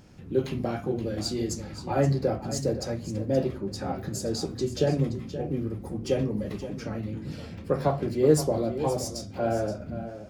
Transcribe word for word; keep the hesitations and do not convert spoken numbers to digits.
Looking back all those years, I ended up instead taking a medical tack, and so sort of did general, what we would have called general medical training for a couple of years while I passed uh,